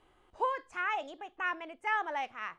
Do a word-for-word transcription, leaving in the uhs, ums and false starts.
พูดช้าอย่างนี้ไปตามแมเนเจอร์มาเลยค่ะ